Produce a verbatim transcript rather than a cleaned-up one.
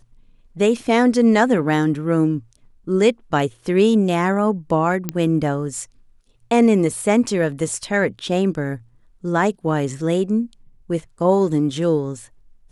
They found another round room, lit by three narrow barred windows, and in the center of this turret chamber, likewise laden with gold and jewels,